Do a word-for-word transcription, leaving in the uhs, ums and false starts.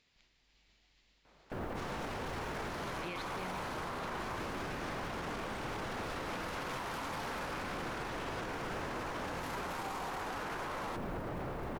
Версия.